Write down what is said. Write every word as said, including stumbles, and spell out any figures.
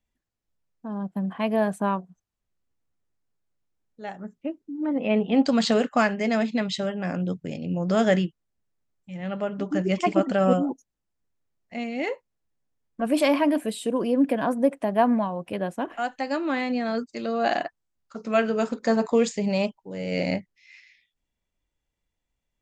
فكان حاجة صعبة. لا بس تحس إن- يعني انتوا مشاوركم عندنا واحنا مشاورنا عندكم، يعني الموضوع غريب. يعني انا برضو كانت مفيش جات لي حاجة في فترة. الشروق. ايه. مفيش أي حاجة في الشروق، يمكن قصدك تجمع وكده اه، صح؟ التجمع، يعني انا قلت اللي هو كنت برضو باخد كذا كورس هناك، و